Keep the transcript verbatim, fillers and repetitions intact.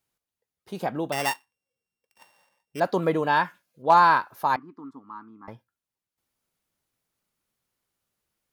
พี่แคปรูปไปให้แล้วแล้วตุนไปดูนะว่าไฟล์ที่ตุนส่งมามีไหม